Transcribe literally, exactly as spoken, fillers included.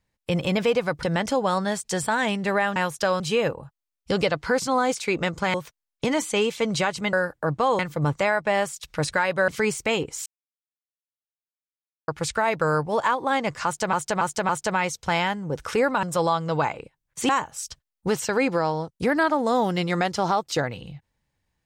an innovative approach to mental wellness designed around milestones you. You'll get a personalized treatment plan in a safe and judgment or, or both, and from a therapist, prescriber, free space. Our prescriber will outline a custom, custom, custom, customized plan with clear minds along the way. See best. With Cerebral, you're not alone in your mental health journey.